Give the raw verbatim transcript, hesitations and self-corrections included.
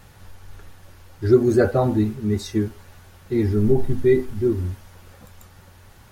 Je vous attendais, messieurs, et je m'occupais de vous.